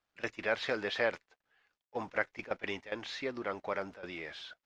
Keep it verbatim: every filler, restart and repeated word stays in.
retirar-se al desert, on practica penitència durant quaranta dies.